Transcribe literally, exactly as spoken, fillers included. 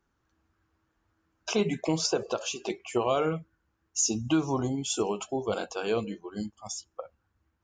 Clé du concept architectural, ces deux volumes se retrouvent à l'intérieur du volume principal.